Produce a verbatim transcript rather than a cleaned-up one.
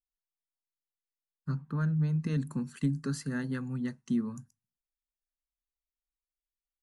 Actualmente el conflicto se halla muy activo.